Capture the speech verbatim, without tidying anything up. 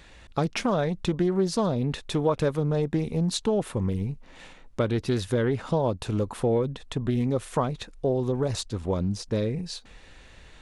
I try to be resigned to whatever may be in store for me, but it is very hard to look forward to being a fright all the rest of one's days.